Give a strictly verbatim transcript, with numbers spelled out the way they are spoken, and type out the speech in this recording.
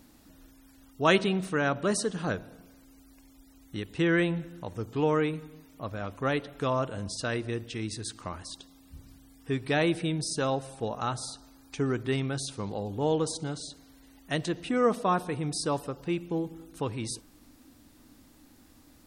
waiting for our blessed hope, the appearing of the glory of our great God and Saviour Jesus Christ, who gave himself for us to redeem us from all lawlessness and to purify for himself a people for his